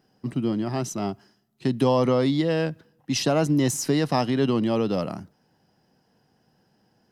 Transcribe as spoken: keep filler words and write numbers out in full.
تو دنیا هستن که دارایی بیشتر از نصفه فقیر دنیا رو دارن.